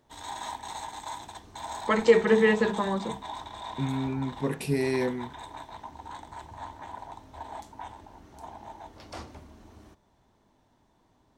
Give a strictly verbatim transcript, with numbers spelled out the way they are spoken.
¿Por qué prefieres ser famoso? Mm, porque,